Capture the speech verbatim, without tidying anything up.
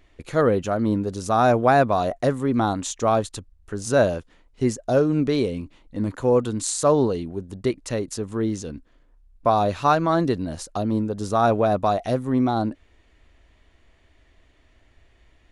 Courage, I mean the desire whereby every man strives to preserve his own being in accordance solely with the dictates of reason. By high-mindedness, I mean the desire whereby every man